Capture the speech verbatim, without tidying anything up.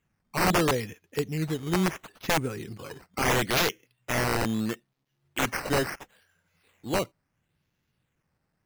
Underrated. It needs at least two billion plays. I agree. And it's just, look,